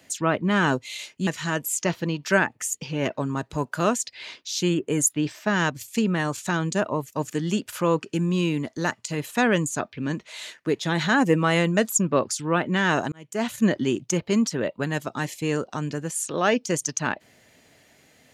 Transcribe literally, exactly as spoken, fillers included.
Right now, I've had Stephanie Drax here on my podcast. She is the fab female founder of, of the Leapfrog Immune Lactoferrin supplement, which I have in my own medicine box right now. And I definitely dip into it whenever I feel under the slightest attack.